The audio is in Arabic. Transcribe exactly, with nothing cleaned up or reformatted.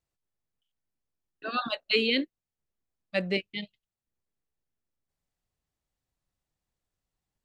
اللي هو ماديا. ماديا.